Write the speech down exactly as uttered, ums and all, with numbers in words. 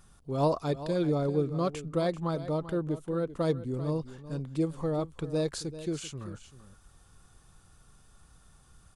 Well, I tell you, I will not drag my daughter before a tribunal and give her up to the executioner.